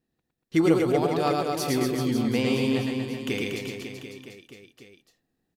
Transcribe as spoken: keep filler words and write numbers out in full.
He would have walked up to the main gate.